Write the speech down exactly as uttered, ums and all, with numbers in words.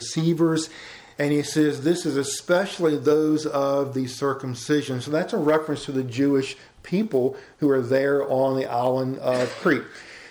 deceivers. And he says this is especially those of the circumcision. So that's a reference to the Jewish people who are there on the island of Crete.